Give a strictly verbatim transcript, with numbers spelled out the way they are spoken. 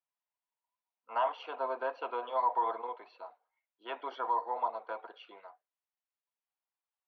Нам ще доведеться до нього повернутися. Є дуже вагома на те причина.